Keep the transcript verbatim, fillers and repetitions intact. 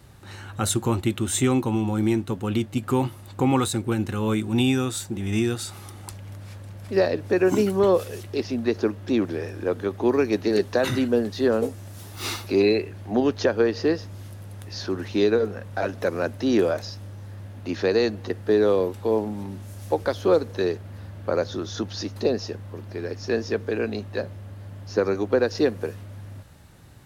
a su constitución como movimiento político. ¿Cómo los encuentra hoy? ¿Unidos? ¿Divididos? Mira, el peronismo es indestructible. Lo que ocurre es que tiene tal dimensión que muchas veces surgieron alternativas diferentes, pero con poca suerte para su subsistencia, porque la esencia peronista se recupera siempre.